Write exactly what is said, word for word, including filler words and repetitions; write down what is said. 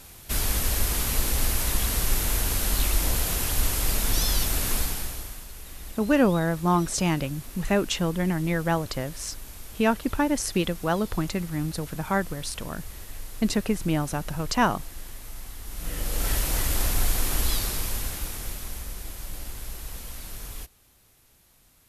A widower of long standing, without children or near relatives, he occupied a suite of well-appointed rooms over the hardware store, and took his meals at the hotel.